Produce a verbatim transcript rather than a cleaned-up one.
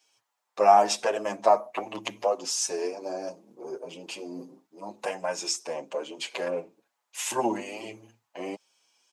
para experimentar tudo que pode ser, né? A gente não tem mais esse tempo, a gente quer fluir em